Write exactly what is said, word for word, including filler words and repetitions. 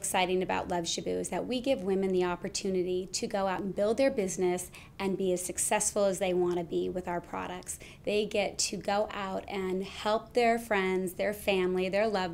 Exciting about Love Shaboo is that we give women the opportunity to go out and build their business and be as successful as they want to be with our products. They get to go out and help their friends, their family, their loved